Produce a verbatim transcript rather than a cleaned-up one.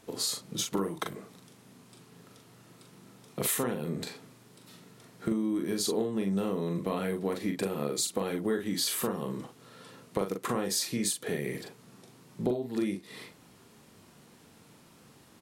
is broken. A friend who is only known by what he does, by where he's from, by the price he's paid, boldly